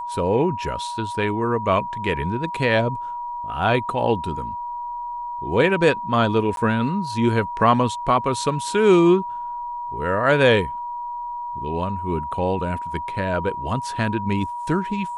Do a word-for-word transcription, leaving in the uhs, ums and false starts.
So, just as they were about to get into the cab, I called to them, "Wait a bit, my little friends. You have promised Papa some sous. Where are they?" The one who had called after the cab at once handed me thirty